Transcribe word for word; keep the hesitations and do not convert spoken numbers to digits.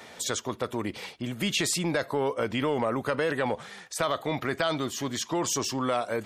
Ascoltatori, il vice sindaco di Roma Luca Bergamo stava completando il suo discorso sulla